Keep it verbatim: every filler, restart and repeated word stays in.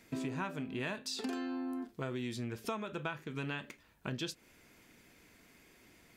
If you haven't yet, where we're using the thumb at the back of the neck and just